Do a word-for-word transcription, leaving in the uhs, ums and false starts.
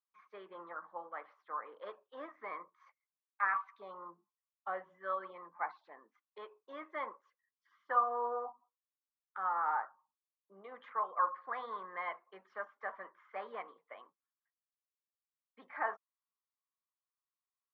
stating your whole life story. It isn't asking a zillion questions. It isn't so uh, neutral or plain that it just doesn't say anything. Because